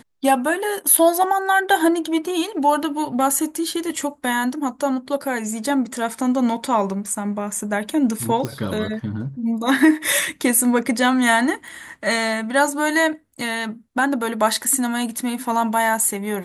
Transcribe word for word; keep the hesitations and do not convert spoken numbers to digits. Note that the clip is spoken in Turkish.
Ya böyle son zamanlarda hani gibi değil. Bu arada bu bahsettiğin şeyi de çok beğendim. Hatta mutlaka izleyeceğim. Bir taraftan da not aldım sen bahsederken. The Fall. Mutlaka Ee, bak. Hı hı. bunda kesin bakacağım yani. Ee, biraz böyle e, ben de böyle başka sinemaya gitmeyi falan bayağı seviyorum.